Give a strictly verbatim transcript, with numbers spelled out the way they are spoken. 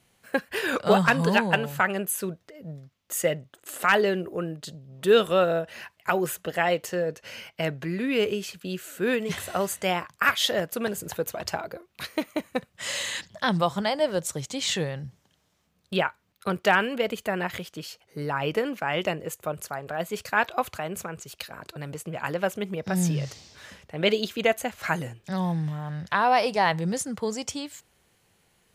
wo Aha. andere anfangen zu zerfallen und Dürre ausbreitet, erblühe ich wie Phönix aus der Asche, zumindest für zwei Tage. Am Wochenende wird's richtig schön. Ja, und dann werde ich danach richtig leiden, weil dann ist von zweiunddreißig Grad auf dreiundzwanzig Grad. Und dann wissen wir alle, was mit mir passiert. Mm. Dann werde ich wieder zerfallen. Oh Mann, aber egal, wir müssen positiv